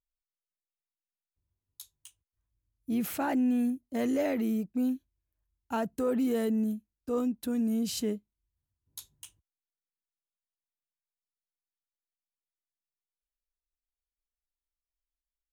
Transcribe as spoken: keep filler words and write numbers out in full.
ifá ní ẹlẹ́rìí ìpín àtórí ẹni tó ń tún ní í ṣe.